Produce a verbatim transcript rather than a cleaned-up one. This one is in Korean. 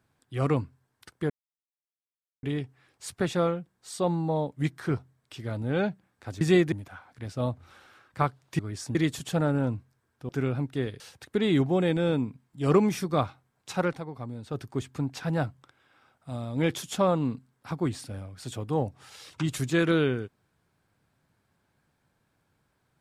여름, 특별히 스페셜 썸머 위크 기간을 가지고 디제이들입니다. 그래서 각 디제이들이 추천하는 또들을 함께 특별히 이번에는 여름 휴가 차를 타고 가면서 듣고 싶은 찬양을 추천하고 있어요. 그래서 저도 이 주제를